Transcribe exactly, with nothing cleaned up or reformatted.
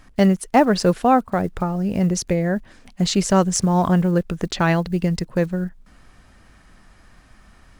And it's ever so far, cried Polly, in despair, as she saw the small underlip of the child begin to quiver.